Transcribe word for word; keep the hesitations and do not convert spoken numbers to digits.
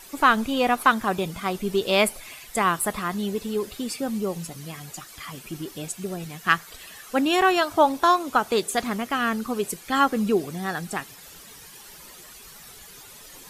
ผู้ฟังที่รับฟังข่าวเด่นไทย พี บี เอส จากสถานีวิทยุที่เชื่อมโยงสัญญาณจากไทย พี บี เอส ด้วยนะคะวันนี้เรายังคงต้องเกาะติดสถานการณ์โควิด สิบเก้า กันอยู่นะคะหลังจาก